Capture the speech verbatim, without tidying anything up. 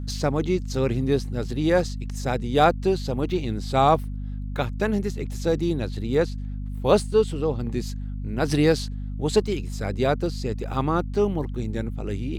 سمٲجی ژٲر ہٕنٛدِس نظریس، اقتصادِیات تہٕ سمٲجی انصاف، قحطن ہٕنٛدِس اقتصٲدی نظریس، فٲصلہٕ سوزو ہٕنٛدِس نظریس، وسعتی اقتصادِیات، صحتِ عامہ تہٕ مُلکہٕ ہٕنٛدٮ۪ن فلٲحی